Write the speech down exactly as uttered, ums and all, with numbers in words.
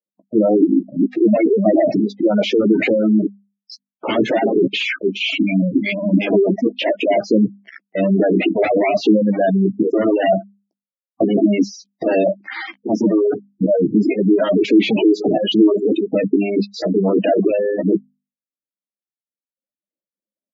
you know, it might, it might have to just be on a shorter term contract, which, which, you know, maybe with Jeff Jackson and uh, the people out roster him, and then with Erla, I think he's, uh, consider, you know, he's going to be an arbitration case potentially, which might be something like that there.